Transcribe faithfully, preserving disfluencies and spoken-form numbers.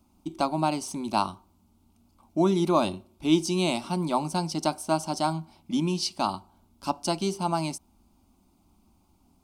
있다고 말했습니다. 올 일월 베이징의 한 영상 제작사 사장 리밍 씨가 갑자기 사망했습니다.